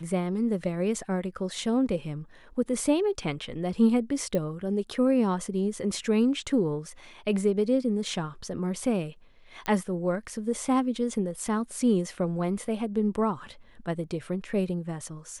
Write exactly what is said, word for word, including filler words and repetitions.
examine the various articles shown to him with the same attention that he had bestowed on the curiosities and strange tools exhibited in the shops at Marseilles, as the works of the savages in the South Seas from whence they had been brought by the different trading vessels.